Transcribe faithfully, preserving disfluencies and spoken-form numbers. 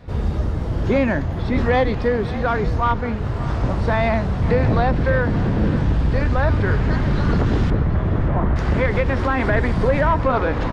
Jenner, she's ready too. She's already sloppy. I'm saying, dude left her. Dude left her. Here, get in this lane, baby. Bleed off of it.